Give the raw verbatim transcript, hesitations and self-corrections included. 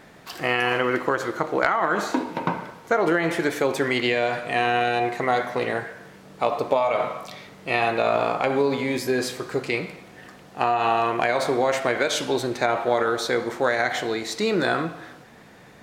And over the course of a couple hours, that'll drain through the filter media and come out cleaner out the bottom. And uh, I will use this for cooking. Um, I also wash my vegetables in tap water, so before I actually steam them,